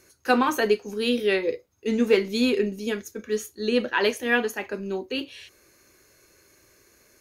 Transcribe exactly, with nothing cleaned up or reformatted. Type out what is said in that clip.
commence à découvrir euh, une nouvelle vie, une vie un petit peu plus libre à l'extérieur de sa communauté.